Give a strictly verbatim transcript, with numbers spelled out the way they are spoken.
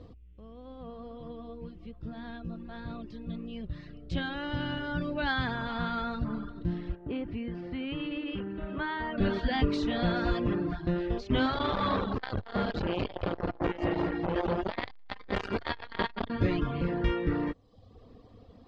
Oh, if you climb a mountain and you turn around, if you see my reflection in the snow covered hills,